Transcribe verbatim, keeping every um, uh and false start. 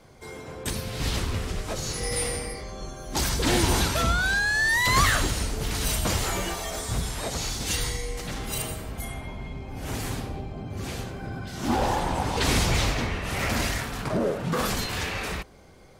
Torment!